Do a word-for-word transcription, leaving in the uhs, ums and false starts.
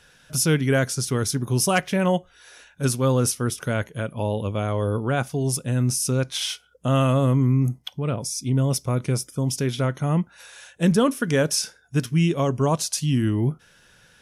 episode, you get access to our super cool Slack channel, as well as first crack at all of our raffles and such. Um, what else? Email us, podcast at film stage dot com. And don't forget that we are brought to you